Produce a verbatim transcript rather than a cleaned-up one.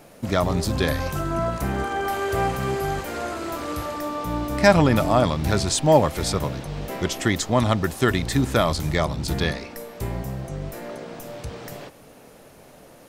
gallons a day. Catalina Island has a smaller facility, which treats one hundred thirty-two thousand gallons a day.